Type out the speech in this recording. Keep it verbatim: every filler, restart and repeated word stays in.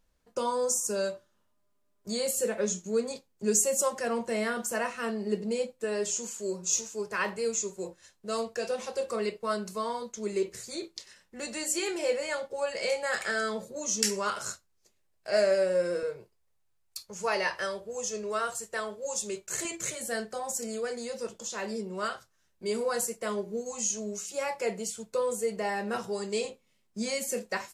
طونس ياسر عجبوني. لو سبعمية وواحد وأربعين بصراحة البنات شوفوه شوفوه تعديو شوفوه. دونك تنحط لكم لي بوين دو فونت و لي بري. لو دوزيام هذايا نقول انا ان روج نوار. فوالا ان روج نوار. سي ان روج مي تري تري انتونس اللي يولي يطرقش عليه نوار، مي هو سي ان روج وفيه هكا دي سوتون زادا ماروني ياسر تحفة.